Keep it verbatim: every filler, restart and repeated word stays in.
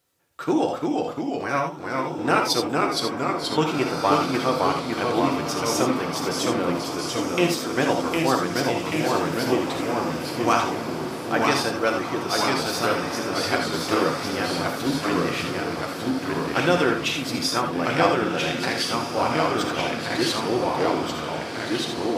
Cool, cool, cool. Well, well, not so, not so, not so. Looking at the bottom of the bottom, I believe it says something to the tune of instrumental performance. Wow. I guess I'd rather hear the sound of the flute rendition. Another cheesy sound like another that I actually thought was called Disco Gold. Disco